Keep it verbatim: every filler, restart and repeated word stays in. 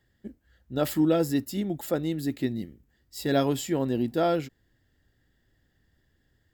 Naflula zetim ukfanim zekenim. Si elle a reçu en héritage